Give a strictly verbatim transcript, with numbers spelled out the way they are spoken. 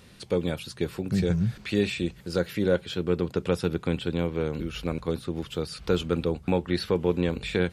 spełnia wszystkie funkcje. Mhm. Piesi za chwilę, jak jeszcze będą te prace wykończeniowe już na końcu, wówczas też będą mogli swobodnie się